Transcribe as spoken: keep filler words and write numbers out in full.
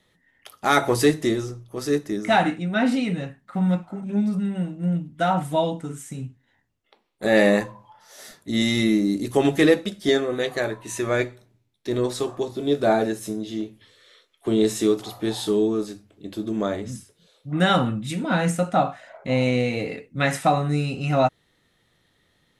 Ah, com certeza, com certeza. Cara, imagina como, como o mundo não, não dá voltas assim. É. E, e como que ele é pequeno, né, cara? Que você vai tendo essa oportunidade, assim, de conhecer outras pessoas e, e tudo mais. Não, demais, total. É, mas falando em, em relação